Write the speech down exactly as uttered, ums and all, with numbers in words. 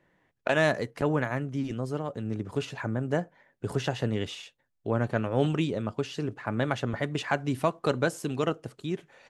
انا اتكون عندي نظره ان اللي بيخش الحمام ده بيخش عشان يغش. وانا كان عمري اما اخش الحمام عشان ما احبش حد يفكر، بس مجرد تفكير